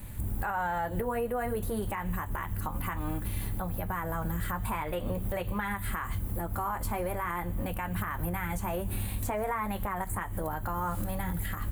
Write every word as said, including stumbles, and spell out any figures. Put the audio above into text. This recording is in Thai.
ด้วยด้วยวิธีการผ่าตัดของทางโรงพยาบาลเรานะคะแผลเล็กเล็กมากค่ะแล้วก็ใช้เวลาในการผ่าไม่นานใช้ใช้เวลาในการรักษาตัวก็ไม่นานค่ะ